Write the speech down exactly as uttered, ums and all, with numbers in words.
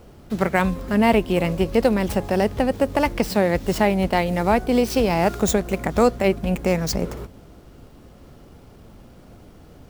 Programm on ärikiirendid edumeelsetele ettevõtetele, kes soovivad disainida innovaatilisi ja jätkusuutlikke tooteid ning teenuseid.